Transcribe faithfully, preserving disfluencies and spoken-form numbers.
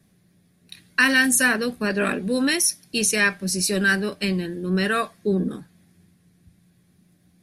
Ha lanzado cuatro álbumes y se ha posicionado en el número uno.